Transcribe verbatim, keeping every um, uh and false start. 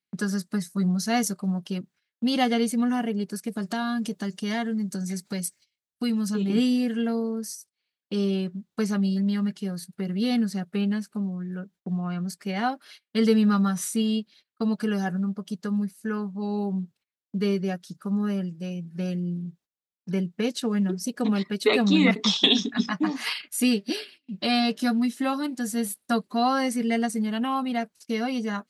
Entonces, pues fuimos a eso, como que, mira, ya le hicimos los arreglitos que faltaban, qué tal quedaron. Entonces, pues fuimos a Sí, medirlos. eh, pues a mí el mío me quedó súper bien, o sea, apenas como, lo, como habíamos quedado. El de mi mamá sí, como que lo dejaron un poquito muy flojo de, de aquí, como del, de- del, del pecho, bueno, sí, como el pecho de quedó muy aquí, de mal. aquí. Sí, eh, quedó muy flojo, entonces tocó decirle a la señora, no, mira, quedó y ella